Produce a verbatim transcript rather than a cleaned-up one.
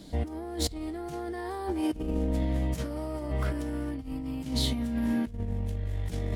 星の波遠くににじむ